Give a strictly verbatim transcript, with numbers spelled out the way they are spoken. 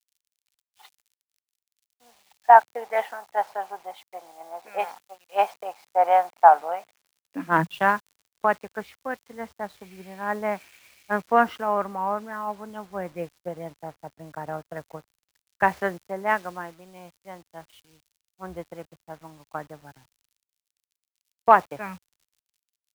Practic, deci nu trebuie să judești pe nimeni. Este, este experiența lui. Așa. Poate că și părțile astea subliminale, în fond și la urma urmei, au avut nevoie de experiența asta prin care au trecut, ca să înțeleagă mai bine esența și unde trebuie să ajungă cu adevărat. Poate. Da.